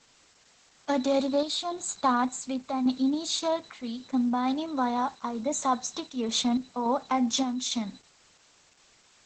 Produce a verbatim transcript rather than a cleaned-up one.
A derivation starts with an initial tree combining via either substitution or adjunction.